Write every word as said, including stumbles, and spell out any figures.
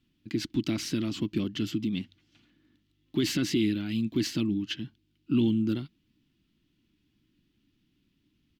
che sputasse la sua pioggia su di me. Questa sera, in questa luce, Londra